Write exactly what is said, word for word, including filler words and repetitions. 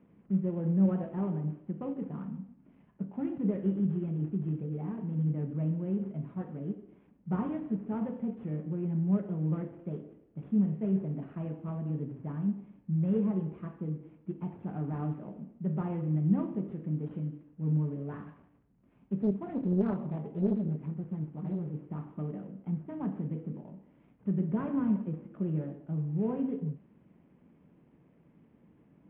since there were no other elements to focus on. According to their E E G and E C G data, meaning their brain waves and heart rate, buyers who saw the picture were in a more alert state. The human face and the higher quality of the design may have impacted the extra arousal. The buyers in the no picture condition were more relaxed. It's important to note that the image in the ten percent flyer was a stock photo and somewhat predictable. So the guideline is clear. Avoid